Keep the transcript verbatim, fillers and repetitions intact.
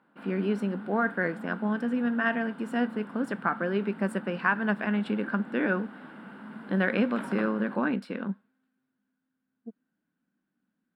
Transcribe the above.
If you're using a board, for example, it doesn't even matter, like you said, if they close it properly, because if they have enough energy to come through and they're able to, they're going to.